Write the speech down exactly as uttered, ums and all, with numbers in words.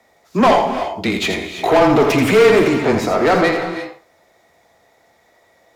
No, dice, quando ti viene di pensare a me,